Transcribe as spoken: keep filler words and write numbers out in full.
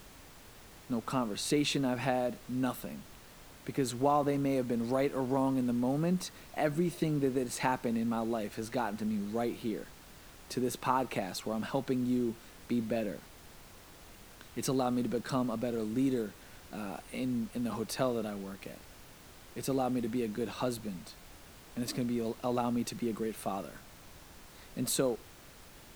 no conversation I've had, nothing. Because while they may have been right or wrong in the moment, everything that has happened in my life has gotten to me right here, to this podcast where I'm helping you be better. It's allowed me to become a better leader uh, in, in the hotel that I work at. It's allowed me to be a good husband, and it's going to be allow me to be a great father. And so